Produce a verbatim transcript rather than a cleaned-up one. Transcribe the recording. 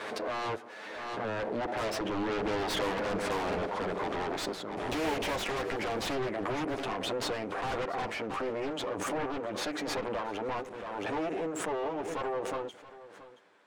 of uh, e-passage and mail-based overhead phone clinical delivery system. D H S Director John Seelig agreed with Thompson, saying private option premiums of four hundred sixty-seven dollars a month paid in full with federal funds